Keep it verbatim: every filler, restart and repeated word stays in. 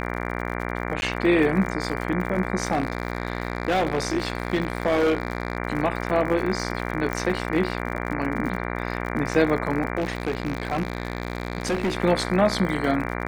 Verstehe, das ist auf jeden Fall interessant. Ja, was ich auf jeden Fall gemacht habe, ist, ich bin tatsächlich, wenn ich selber kaum aussprechen kann, tatsächlich, ich bin aufs Gymnasium gegangen.